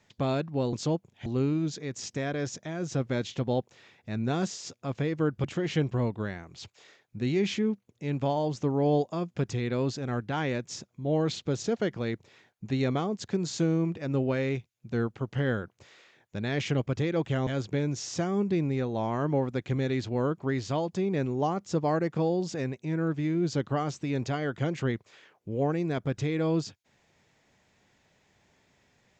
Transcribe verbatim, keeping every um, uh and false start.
bud will lose its status as a vegetable and thus a favored nutrition programs. The issue involves the role of potatoes in our diets, more specifically, the amounts consumed and the way they're prepared. The National Potato Council has been sounding the alarm over the committee's work, resulting in lots of articles and interviews across the entire country warning that potatoes